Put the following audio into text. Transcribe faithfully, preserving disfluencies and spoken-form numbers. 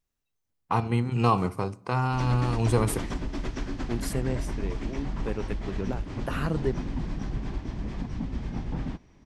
A mí, no, me falta un semestre. Un semestre. Uy, pero te cogió la tarde.